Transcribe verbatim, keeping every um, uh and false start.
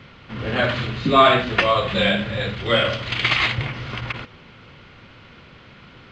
We have some slides about that as well.